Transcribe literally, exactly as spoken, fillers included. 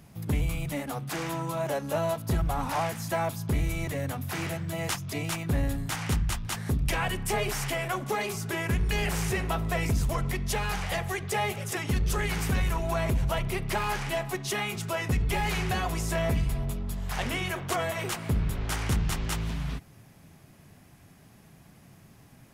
And I'll do what I love till my heart stops beating. I'm feeding this demon. Got a taste, can't erase bitterness in my face. Work a job every day till your dreams fade away. Like a card, never change, play the game that we say. I need a break.